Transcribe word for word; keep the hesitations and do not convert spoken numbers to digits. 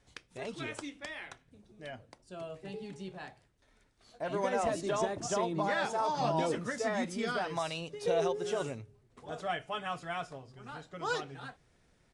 Thank you. Classy fan. Yeah. So thank you, Deepak. Everyone else, don't, don't buy us alcohol. No. Instead, use that money to help the children. That's right. Funhouse are assholes. Just go to